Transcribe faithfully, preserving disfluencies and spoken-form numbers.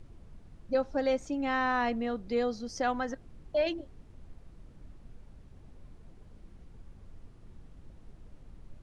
Eu falei assim: "Ai, meu Deus do céu, mas eu tenho".